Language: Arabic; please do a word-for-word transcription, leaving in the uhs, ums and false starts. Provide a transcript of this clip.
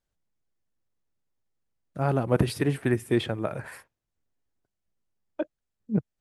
اه لا، ما تشتريش بلاي ستيشن لا.